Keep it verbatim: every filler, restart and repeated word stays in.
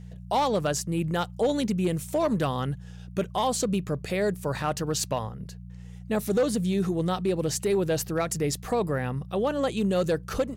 All of us need not only to be informed on, but also be prepared for how to respond. Now, for those of you who will not be able to stay with us throughout today's program, I want to let you know there couldn't